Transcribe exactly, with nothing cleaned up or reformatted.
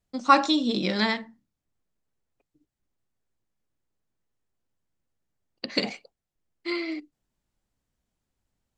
Um Rock in Rio, né?